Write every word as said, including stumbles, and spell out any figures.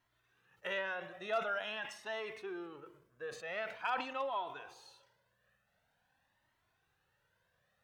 And the other ants say to this ant, "How do you know all this?"